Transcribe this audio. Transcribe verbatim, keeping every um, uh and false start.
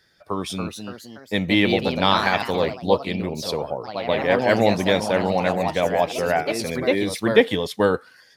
person, person and be able to not have to like look into them so hard. Like, like everyone's against everyone. Everyone's got to watch their ass. And it is ridiculous where